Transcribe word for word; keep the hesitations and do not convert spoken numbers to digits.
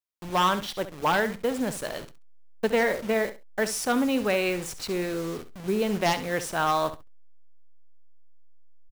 launch like large businesses. But there, there are so many ways to reinvent yourself